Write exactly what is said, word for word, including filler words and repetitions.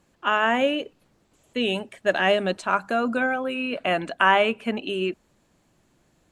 I think that I am a taco girly and I can eat